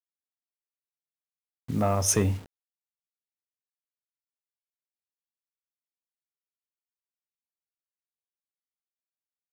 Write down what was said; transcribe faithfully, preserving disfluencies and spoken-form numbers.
No, sí.